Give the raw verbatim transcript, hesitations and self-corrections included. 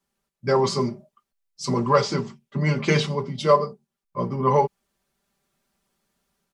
there was some some aggressive communication with each other uh, through the whole